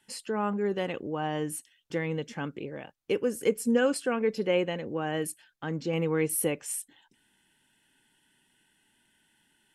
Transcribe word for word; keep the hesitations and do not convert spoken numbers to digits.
stronger than it was during the Trump era. It was, it's no stronger today than it was on January sixth.